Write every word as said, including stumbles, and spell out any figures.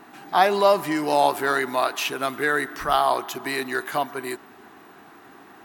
I love you all very much, and I'm very proud to be in your company.